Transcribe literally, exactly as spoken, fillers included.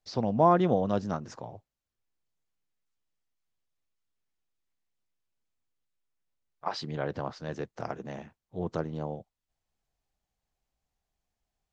その周りも同じなんですか？足見られてますね、絶対あれね。大谷を。